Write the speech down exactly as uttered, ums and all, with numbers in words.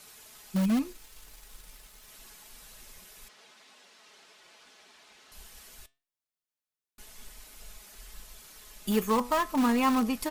Mm-hmm. Y ropa, como habíamos dicho,